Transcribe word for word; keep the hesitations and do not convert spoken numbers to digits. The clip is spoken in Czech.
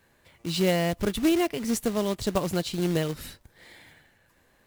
že proč by jinak existovalo třeba označení MILF?